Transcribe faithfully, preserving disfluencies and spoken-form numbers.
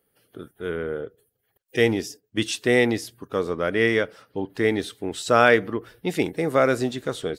uh, tênis, beach tênis por causa da areia, ou tênis com saibro, enfim, tem várias indicações.